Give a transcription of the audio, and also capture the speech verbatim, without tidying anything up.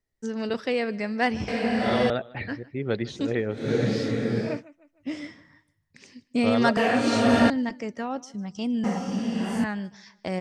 ملوخية بالجمبري. آه لأ غريبة دي شوية بس ماشي. يعني آه ما لأ. جربتش إنك تقعد في مكان مثلًا آآ